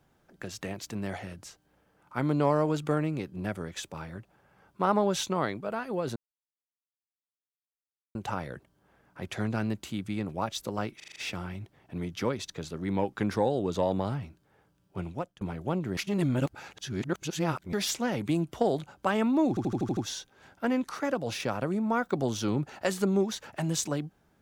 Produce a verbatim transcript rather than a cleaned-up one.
'cause danced in their heads. Our menorah was burning, it never expired. Mama was snoring, but I wasn't tired. I turned on the T V and watched the light shine and rejoiced 'cause the remote control was all mine. When what to my wondering, your sleigh being pulled by a moose. An incredible shot, a remarkable zoom as the moose and the sleigh